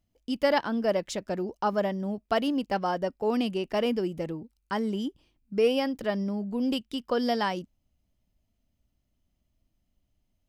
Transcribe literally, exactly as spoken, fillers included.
ಇತರ ಅಂಗರಕ್ಷಕರು ಅವರನ್ನು ಪರಿಮಿತವಾದ ಕೋಣೆಗೆ ಕರೆದೊಯ್ದರು, ಅಲ್ಲಿ ಬೇಯಂತ್‌ರನ್ನು ಗುಂಡಿಕ್ಕಿ ಕೊಲ್ಲಲಾಯಿತು.